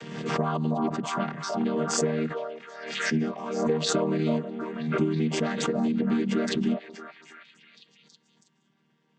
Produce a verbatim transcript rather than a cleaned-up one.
Problem with the tracks, you know, let's say, you know, there's so many boozy tracks that need to be addressed with